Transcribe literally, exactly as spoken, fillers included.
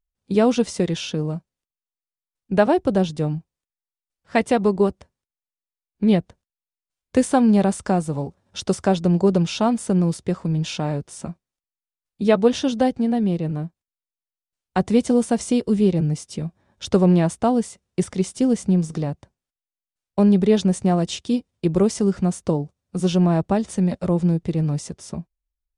Я уже все решила. Давай подождем. Хотя бы год. Нет. Ты сам мне рассказывал, что с каждым годом шансы на успех уменьшаются. Я больше ждать не намерена. Ответила со всей уверенностью, что во мне осталось, и скрестила с ним взгляд. Он небрежно снял очки и бросил их на стол, зажимая пальцами ровную переносицу.